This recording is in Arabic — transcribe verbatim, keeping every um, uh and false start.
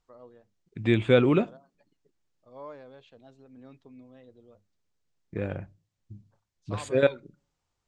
قوي يعني. دي الفئة الأولى. لا. اه يا باشا، نازله مليون تمنمية دلوقتي. يا بس صعبه هي قوي.